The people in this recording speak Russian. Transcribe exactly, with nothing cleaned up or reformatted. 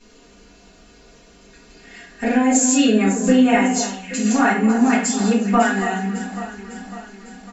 Разиня, блядь, тварь, мать ебаная.